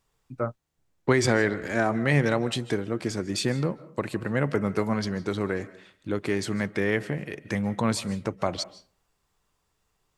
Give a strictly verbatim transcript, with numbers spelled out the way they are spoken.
Da. Pues a ver, eh, a mí me genera mucho interés lo que estás diciendo, porque primero pues no tengo conocimiento sobre lo que es un E T F, eh, tengo un conocimiento parcial